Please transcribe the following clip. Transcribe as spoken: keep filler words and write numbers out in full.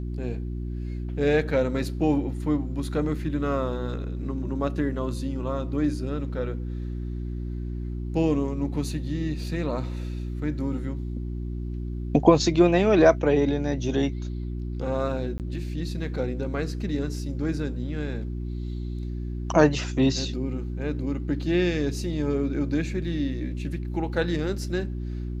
É. É, cara, mas, pô, fui buscar meu filho na, no, no maternalzinho lá, dois anos, cara. Pô, não, não consegui, sei lá. Foi duro, viu? Não conseguiu nem olhar pra ele, né, direito. Ah, é difícil, né, cara? Ainda mais criança, assim, dois aninhos é... É difícil. É duro, é duro. Porque, assim, eu, eu deixo ele... Eu tive que colocar ele antes, né?